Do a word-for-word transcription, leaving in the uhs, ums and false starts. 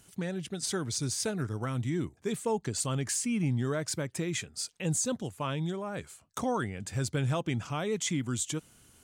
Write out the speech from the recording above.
management services centered around you. They focus on exceeding your expectations and simplifying your life. Corient has been helping high achievers just